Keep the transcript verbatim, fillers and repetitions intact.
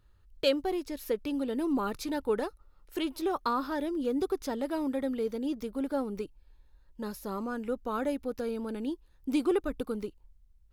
Temperature సెట్టింగులను మార్చినా కూడా ఫ్రిజ్లో ఆహారం ఎందుకు చల్లగా ఉండడం లేదని దిగులుగా ఉంది. నా సామాన్లు పాడైపోతాయేమోనని దిగులు పట్టుకుంది.